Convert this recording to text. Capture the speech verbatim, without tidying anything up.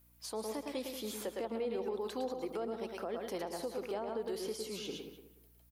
Son sacrifice permet le retour des bonnes récoltes et la sauvegarde de ses sujets.